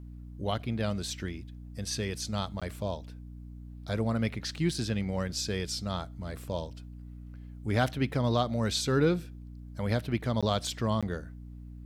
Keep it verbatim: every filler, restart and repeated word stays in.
walking down the street and say it's not my fault. I don't want to make excuses anymore and say it's not my fault. We have to become a lot more assertive, and we have to become a lot stronger.